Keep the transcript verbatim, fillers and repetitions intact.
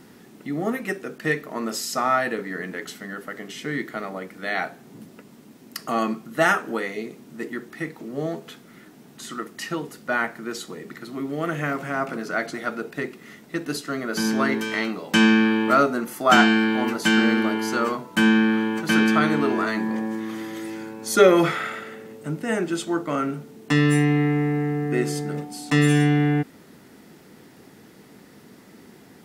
You want to get the pick on the side of your index finger, if I can show you kind of like that. Um, that way that your pick won't sort of tilt back this way, because what we want to have happen is actually have the pick hit the string at a slight angle rather than flat on the string like so. Just a tiny little angle. So, and then just work on bass notes.